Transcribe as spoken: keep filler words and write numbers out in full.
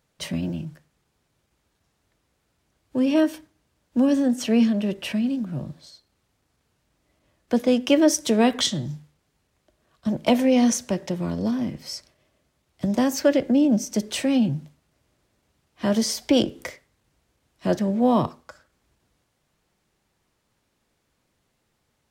training. We have more than three hundred training rules, but they give us direction on every aspect of our lives. And that's what it means to train. How to speak, how to walk,